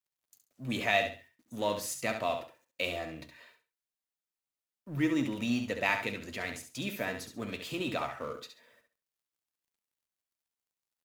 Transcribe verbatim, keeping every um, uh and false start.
we had Love step up and really lead the back end of the Giants defense when McKinney got hurt.